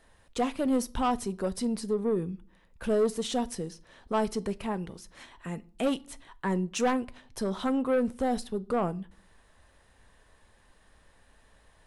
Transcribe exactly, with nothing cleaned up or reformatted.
Jack and his party got into the room, closed the shutters, lighted the candles, and ate and drank till hunger and thirst were gone.